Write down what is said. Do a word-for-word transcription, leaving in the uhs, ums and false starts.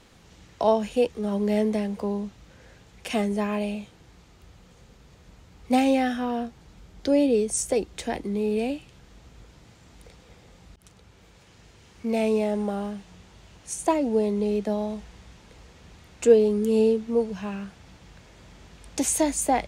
အော်ဟစ်ငေါငန်းတန်ကိုခံစားတယ်။နံရံဟာသွေးတွေစိတ်ထွက်နေတယ်။နံရံမှာစိုက်ဝင်နေသောတွေငေးမှုဟာတဆက်ဆက်